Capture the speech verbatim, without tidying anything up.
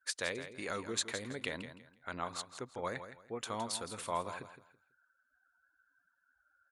Next day the ogress came again and asked the boy what answer the father had.